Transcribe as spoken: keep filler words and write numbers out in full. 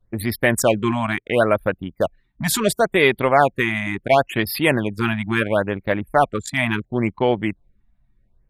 resistenza al dolore e alla fatica. Ne sono state trovate tracce sia nelle zone di guerra del califfato sia in alcuni covi